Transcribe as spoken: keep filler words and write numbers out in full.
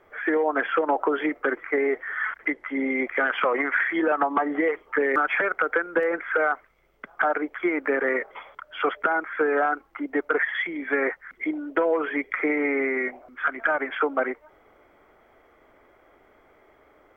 Sono così perché ti, che ne so, infilano magliette, una certa tendenza a richiedere sostanze antidepressive in dosi che sanitarie insomma